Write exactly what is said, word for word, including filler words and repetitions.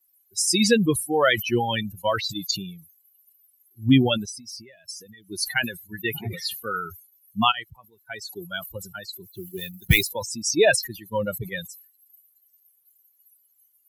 The season before I joined the varsity team, we won the C C S, and it was kind of ridiculous for my public high school, Mount Pleasant High School, to win the baseball C C S because you're going up against